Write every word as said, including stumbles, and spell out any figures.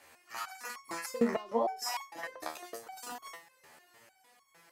Bubbles.